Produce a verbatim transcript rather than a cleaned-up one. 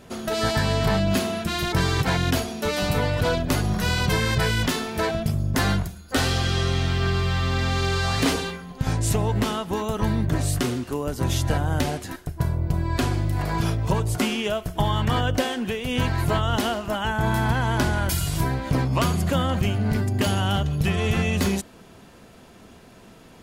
Sag mal, warum bist du in Goserstadt? Hat's dir auf einmal dein Weg verwahrt? Wenn's kein Wind gab, das ist